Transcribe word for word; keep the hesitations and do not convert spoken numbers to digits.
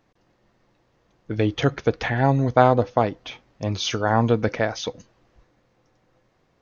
They took the town without a fight and surrounded the castle.